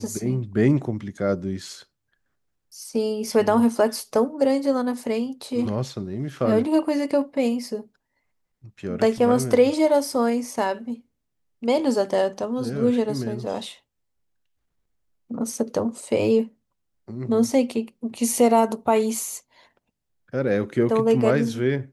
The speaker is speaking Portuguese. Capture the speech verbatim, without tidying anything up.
Bem, Assim. bem complicado isso. Sim, isso vai dar um Nossa, reflexo tão grande lá na frente. nossa, nem me É a fale. única coisa que eu penso. Pior é que Daqui a vai umas mesmo. três gerações, sabe? Menos até, até umas É, eu duas acho que gerações, eu menos. acho. Nossa, tão feio. Não Uhum. sei que, o que será do país Cara, é o que é o tão que tu mais legaliz... vê.